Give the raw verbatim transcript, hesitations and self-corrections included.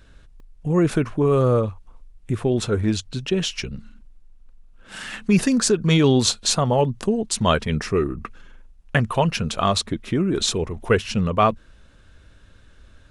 or if it were, if also his digestion. Methinks at meals some odd thoughts might intrude, and conscience ask a curious sort of question about